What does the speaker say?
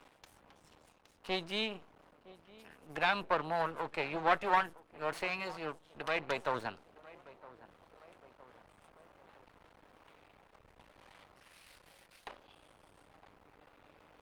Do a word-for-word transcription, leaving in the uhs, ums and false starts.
kg gram per mole. Okay, you what you want, you are saying is you divide by thousand.